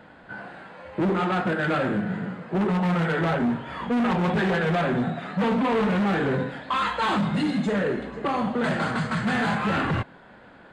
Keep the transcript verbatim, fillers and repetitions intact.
una lata en el aire, una mano en el aire, una botella en el aire, los globos en el aire. ¡Anda, D J! ¡Completa!